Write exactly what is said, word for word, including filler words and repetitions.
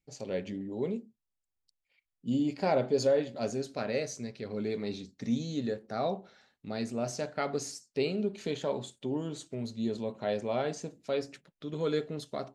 essa L E R de Uyuni. E, cara, apesar de, às vezes parece, né, que é rolê mais de trilha e tal, mas lá você acaba s- tendo que fechar os tours com os guias locais lá e você faz, tipo, tudo rolê com os quatro